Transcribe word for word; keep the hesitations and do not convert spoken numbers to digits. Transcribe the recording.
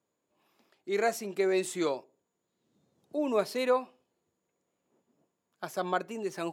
Y Racing que venció uno a cero a San Martín de San Juan.